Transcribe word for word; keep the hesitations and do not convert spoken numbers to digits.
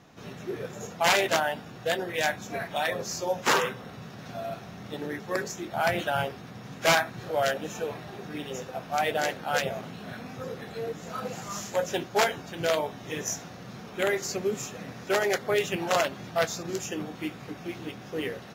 Iodine then reacts with thiosulfate uh, and reverts the iodine back to our initial ingredient of iodine ion. What's important to know is during solution, during equation one, our solution will be completely clear.